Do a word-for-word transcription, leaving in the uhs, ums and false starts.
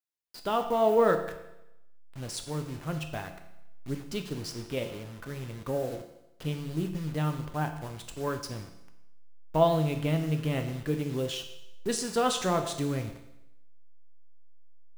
Stop all work!" And the swarthy hunchback, ridiculously gay in green and gold, came leaping down the platforms towards him, bawling again and again in good English, "This is Ostrog's doing!"